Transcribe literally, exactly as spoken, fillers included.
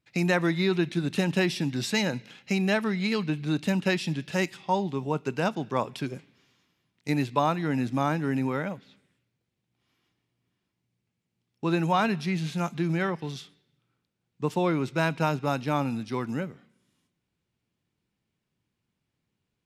He never yielded to the temptation to sin. He never yielded to the temptation to take hold of what the devil brought to him in his body or in his mind or anywhere else. Well, then why did Jesus not do miracles before he was baptized by John in the Jordan River?